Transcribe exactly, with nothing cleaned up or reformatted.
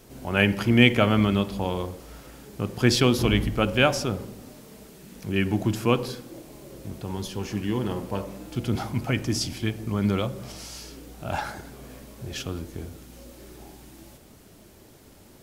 On a imprimé quand même notre, notre pression sur l'équipe adverse. Il y a eu beaucoup de fautes, notamment sur Julio. Pas, toutes n'ont pas été sifflées, loin de là. Ah, des choses que...